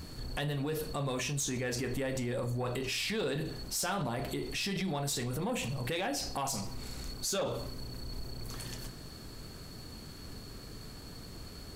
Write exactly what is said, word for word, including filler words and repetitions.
and then with emotion, so you guys get the idea of what it should sound like, it, should you want to sing with emotion. Okay, guys? Awesome. So,